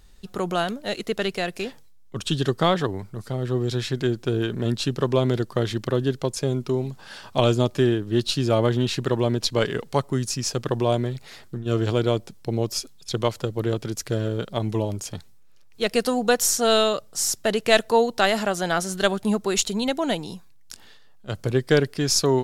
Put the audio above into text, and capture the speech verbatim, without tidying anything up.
problém, i ty pedikérky? Určitě dokážou. Dokážou vyřešit i ty menší problémy, dokáží poradit pacientům, ale na ty větší, závažnější problémy, třeba i opakující se problémy, by měl vyhledat pomoc třeba v té podiatrické ambulanci. Jak je to vůbec s pedikérkou? Ta je hrazená ze zdravotního pojištění nebo není? Pedikérky jsou